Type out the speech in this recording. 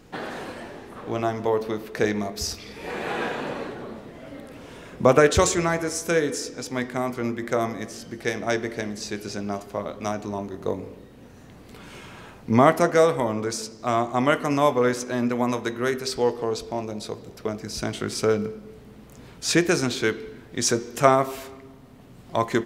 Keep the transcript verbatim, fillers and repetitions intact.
when I'm bored with K-maps. But I chose United States as my country and become its, became, I became its citizen not, far, not long ago. Martha Gellhorn, this uh, American novelist and one of the greatest war correspondents of the twentieth century, said, "Citizenship is a tough occupation